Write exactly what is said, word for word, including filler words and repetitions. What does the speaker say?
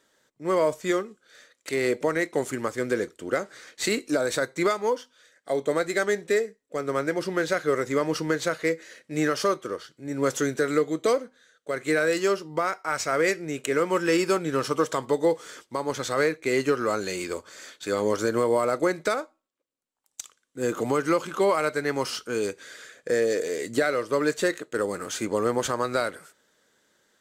nueva opción que pone confirmación de lectura. Si la desactivamos, automáticamente cuando mandemos un mensaje o recibamos un mensaje, ni nosotros ni nuestro interlocutor, cualquiera de ellos, va a saber ni que lo hemos leído, ni nosotros tampoco vamos a saber que ellos lo han leído. Si vamos de nuevo a la cuenta, eh, como es lógico, ahora tenemos eh, eh, ya los doble check, pero bueno, si volvemos a mandar